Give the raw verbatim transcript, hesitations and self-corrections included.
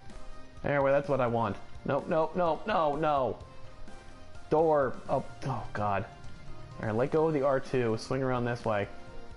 Anyway, that's what I want. Nope, nope, nope, no, no. Door. Oh, oh God. Alright, let go of the R two. Swing around this way.